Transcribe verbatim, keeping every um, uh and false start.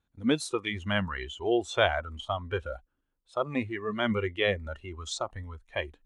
In the midst of these memories, all sad and some bitter, suddenly he remembered again that he was supping with Kate,